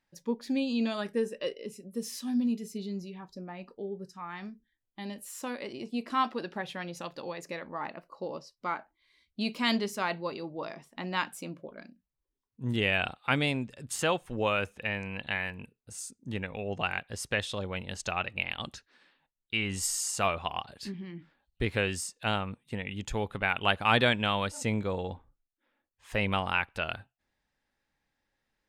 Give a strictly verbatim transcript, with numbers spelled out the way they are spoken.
it's booked me, you know, like there's it's, there's so many decisions you have to make all the time, and it's so you can't put the pressure on yourself to always get it right, of course, but you can decide what you're worth, and that's important. Yeah, I mean, self-worth and and you know all that, especially when you're starting out, is so hard. Mm-hmm. Because um you know you talk about, like, I don't know a single female actor